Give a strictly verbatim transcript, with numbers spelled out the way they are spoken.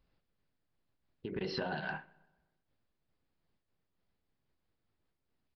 Qué pesada.